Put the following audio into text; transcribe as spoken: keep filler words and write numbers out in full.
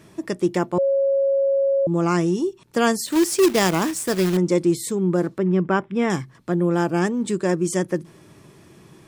Ketika mulai, transfusi darah sering menjadi sumber penyebabnya. Penularan juga bisa terjadi